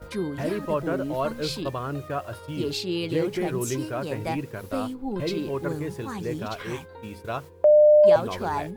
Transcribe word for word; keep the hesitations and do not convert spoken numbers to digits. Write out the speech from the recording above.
Harry Potter और Azkaban का Asir जे के रोलिंग का तहरीर करदा हैरी पॉटर के सिलसिले का एक तीसरा 谣传